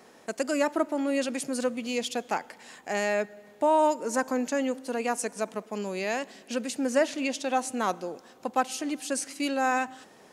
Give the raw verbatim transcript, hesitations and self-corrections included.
Dlatego ja proponuję, żebyśmy zrobili jeszcze tak. Po zakończeniu, które Jacek zaproponuje, żebyśmy zeszli jeszcze raz na dół, popatrzyli przez chwilę